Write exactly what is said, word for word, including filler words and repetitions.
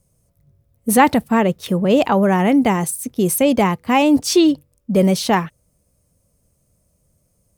za ta fara kewaye a wuraren da suke sai da kayan ci da na sha.